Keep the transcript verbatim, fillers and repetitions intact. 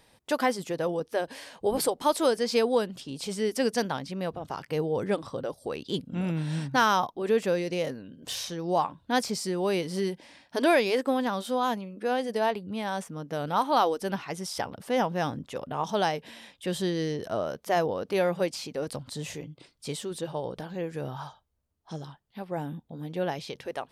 就开始觉得我的我所抛出的这些问题，其实这个政党已经没有办法给我任何的回应了。嗯，那我就觉得有点失望。那其实我也是，很多人也是跟我讲说啊，你们不要一直留在里面啊什么的。然后后来我真的还是想了非常非常久。然后后来就是呃，在我第二会期的总咨询结束之后，我当时就觉得，哦，好了，要不然我们就来写退党